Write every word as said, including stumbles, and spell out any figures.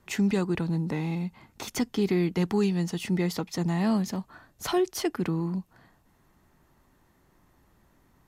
준비하고 이러는데 기찻길을 내보이면서 준비할 수 없잖아요. 그래서 설측으로